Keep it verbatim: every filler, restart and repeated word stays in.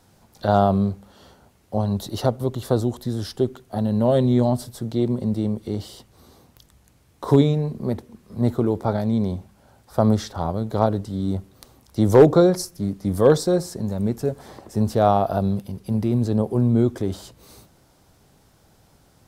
Ähm, und ich habe wirklich versucht, dieses Stück eine neue Nuance zu geben, indem ich Queen mit Niccolò Paganini vermischt habe. Gerade die, die Vocals, die, die Verses in der Mitte sind ja ähm, in, in dem Sinne unmöglich